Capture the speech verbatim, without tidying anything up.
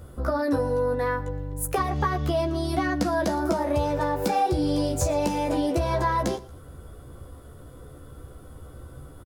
Con una scarpa che miracolo, correva felice, rideva di